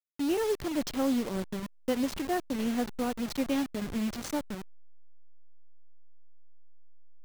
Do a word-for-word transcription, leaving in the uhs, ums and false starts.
I merely come to tell you, Arthur, that Mister Bethany has brought Mister Danton in to supper.